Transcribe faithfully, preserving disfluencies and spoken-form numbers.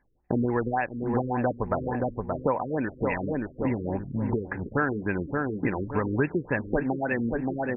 And they were that wound up about it. So I understand, I understand, you know, the concerns and concerns, you know, religious and but not in, but not in